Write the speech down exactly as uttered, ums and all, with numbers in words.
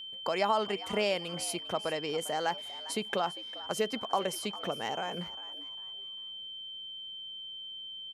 Jag har aldrig träningscykla på det viset eller cykla. Alltså jag typ aldrig cykla mer än